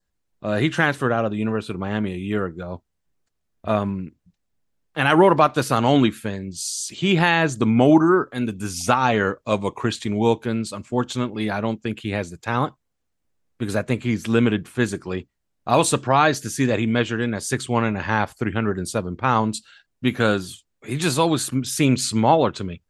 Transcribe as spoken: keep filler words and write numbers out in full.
Uh, he transferred out of the University of Miami a year ago. Um, and I wrote about this on OnlyFins. He has the motor and the desire of a Christian Wilkins. Unfortunately, I don't think he has the talent because I think he's limited physically. I was surprised to see that he measured in at six one and a half, three hundred seven pounds, because he just always seems smaller to me.